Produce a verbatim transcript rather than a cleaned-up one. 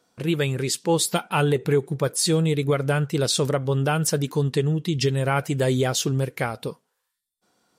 arriva in risposta alle preoccupazioni riguardanti la sovrabbondanza di contenuti generati da I A sul mercato.